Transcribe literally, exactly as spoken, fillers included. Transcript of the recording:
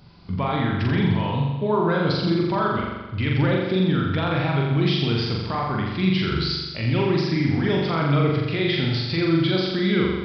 Buy your dream home or rent a sweet apartment. Give Redfin your gotta-have-it wish list of property features, and you'll receive real-time notifications tailored just for you.